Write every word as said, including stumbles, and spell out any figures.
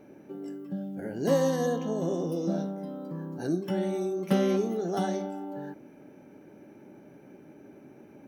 For a little luck and bringing life